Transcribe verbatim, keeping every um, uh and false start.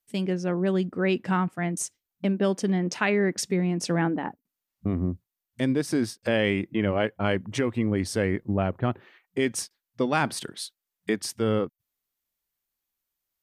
think is a really great conference and built an entire experience around that. Mm-hmm. And this is a, you know, I, I jokingly say LabCon. It's the Labsters. It's the